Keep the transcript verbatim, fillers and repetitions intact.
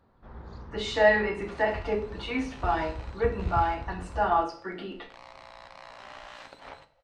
The show is executive produced by, written by, and stars Brigitte